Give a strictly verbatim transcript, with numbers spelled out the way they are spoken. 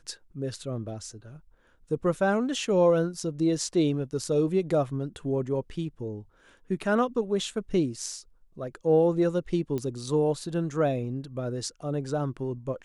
Mister Ambassador, the profound assurance of the esteem of the Soviet government toward your people, who cannot but wish for peace, like all the other peoples exhausted and drained by this unexampled butchery.